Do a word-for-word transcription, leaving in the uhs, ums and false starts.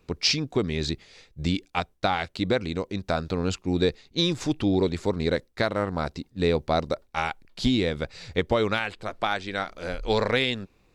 cinque mesi di attacchi. Berlino intanto non esclude in futuro di fornire carri armati Leopard a Kiev. E poi un'altra pagina eh, orrenda